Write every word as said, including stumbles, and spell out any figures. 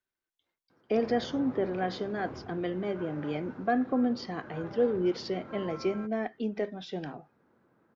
Els assumptes relacionats amb el medi ambient van començar a introduir-se en l'agenda internacional.